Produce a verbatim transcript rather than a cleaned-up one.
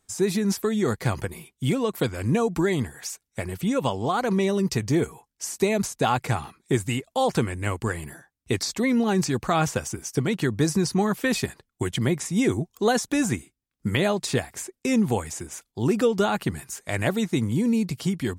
Decisions for your company. You look for the no-brainers. And if you have a lot of mailing to do, Stamps dot com is the ultimate no-brainer. It streamlines your processes to make your business more efficient, which makes you less busy. Mail checks, invoices, legal documents, and everything you need to keep your